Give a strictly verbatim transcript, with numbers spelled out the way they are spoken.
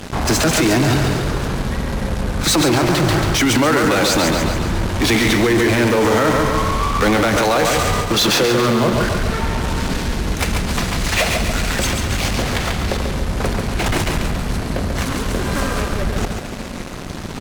Is that Vienna? Something happened to her? She was murdered last night. You think you could wave your hand over her? Bring her back to life? Was a favor and look?